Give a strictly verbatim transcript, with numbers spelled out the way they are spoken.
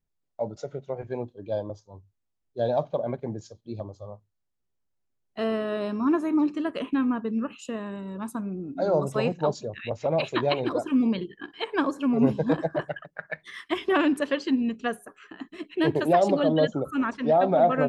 او بتسافري تروحي فين وترجعي مثلا؟ يعني اكتر اماكن بتسافريها مثلا؟ آه، ما هو انا زي ما قلت لك احنا ما بنروحش آه، مثلا ايوه ما بتروحوش مصايف او كده. مصيف، بس انا احنا اقصد يعني احنا لا. اسره ممله. احنا اسره ممله. احنا ما بنسافرش نتفسح. احنا ما يا نتفسحش عم جوه البلد خلصنا. اصلا عشان يا عم نسافر بره